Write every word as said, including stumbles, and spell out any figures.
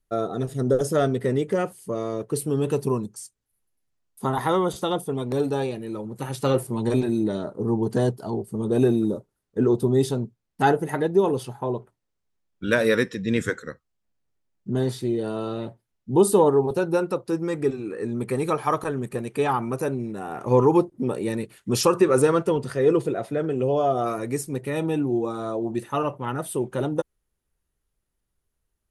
آه، انا في هندسه ميكانيكا في قسم ميكاترونكس. فانا حابب اشتغل في المجال ده، يعني لو متاح اشتغل في مجال ال- الروبوتات او في مجال ال- الاوتوميشن. تعرف الحاجات دي ولا اشرحها لك؟ لا، يا ريت تديني فكرة. ماشي. آه، بص، هو الروبوتات ده انت بتدمج ال- الميكانيكا والحركه الميكانيكيه عامه. آه، هو الروبوت م- يعني مش شرط يبقى زي ما انت متخيله في الافلام، اللي هو جسم كامل و- وبيتحرك مع نفسه والكلام ده.